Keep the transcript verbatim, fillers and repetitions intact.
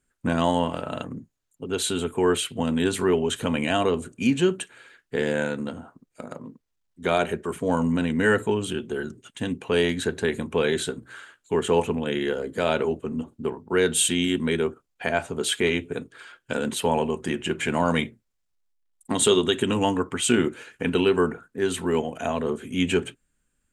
Now, um, this is, of course, when Israel was coming out of Egypt, and um, God had performed many miracles. The ten plagues had taken place, and of course, ultimately, uh, God opened the Red Sea, made a path of escape, and, and then swallowed up the Egyptian army, so that they could no longer pursue, and delivered Israel out of Egypt.